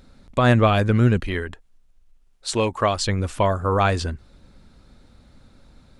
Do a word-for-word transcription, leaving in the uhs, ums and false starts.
By and by the moon appeared, slow crossing the far horizon.